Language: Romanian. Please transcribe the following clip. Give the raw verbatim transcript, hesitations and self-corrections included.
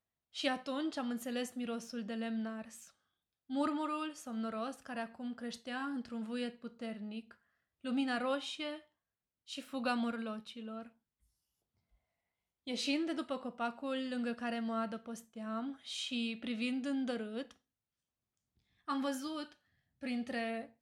Și atunci am înțeles mirosul de lemn ars, murmurul somnoros care acum creștea într-un vuiet puternic, lumina roșie și fuga morlocilor. Ieșind de după copacul lângă care mă adăposteam și privind îndărât, am văzut, printre